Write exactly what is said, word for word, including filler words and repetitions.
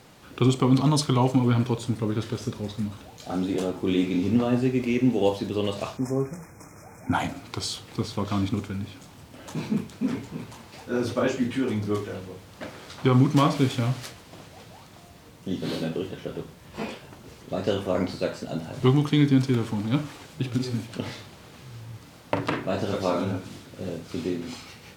Das ist bei uns anders gelaufen, aber wir haben trotzdem, glaube ich, das Beste draus gemacht. Haben Sie Ihrer Kollegin Hinweise gegeben, worauf sie besonders achten sollte? Nein, das, das war gar nicht notwendig. Das Beispiel Thüringen wirkt einfach. Ja, mutmaßlich, ja. Ich habe eine Berichterstattung. Weitere Fragen zu Sachsen-Anhalt? Irgendwo klingelt hier ein Telefon, ja? Ich bin's nicht. Weitere Fragen äh, zu dem